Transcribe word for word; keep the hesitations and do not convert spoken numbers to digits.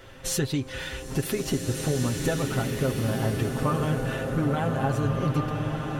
City defeated the former Democrat Governor Andrew Cuomo, who ran as an independent.